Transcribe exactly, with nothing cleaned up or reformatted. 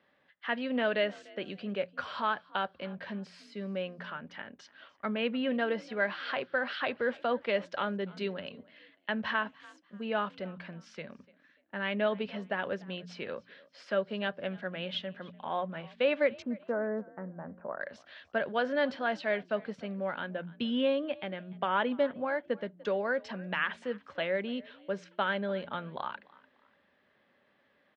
Have you noticed that you can get caught up in consuming content? Or maybe you notice you are hyper, hyper focused on the doing. Empaths, we often consume. And I know because that was me too, soaking up information from all my favorite teachers and mentors. But it wasn't until I started focusing more on the being and embodiment work that the door to massive clarity was finally unlocked.